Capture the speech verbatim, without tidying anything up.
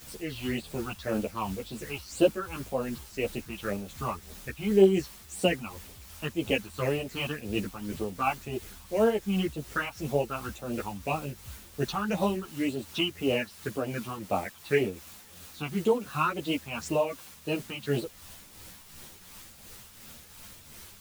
is used for return to home, which is a super important safety feature on this drone. If you lose signal, if you get disorientated and need to bring the drone back to you, or if you need to press and hold that return to home button, return to home uses G P S to bring the drone back to you. So if you don't have a G P S lock, then features